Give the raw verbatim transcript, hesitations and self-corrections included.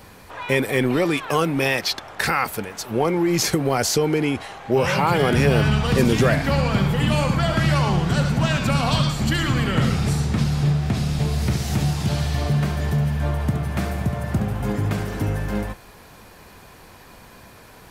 And, and really unmatched confidence. One reason why so many were high on him in the draft. Going for your very own Atlanta Hawks cheerleaders.